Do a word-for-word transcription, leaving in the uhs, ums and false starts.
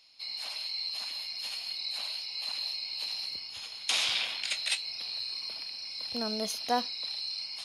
¿Dónde está?